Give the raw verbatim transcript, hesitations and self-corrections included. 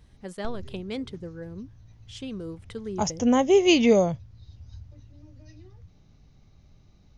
As Ella came into the room, she moved to leave it. Останови видео.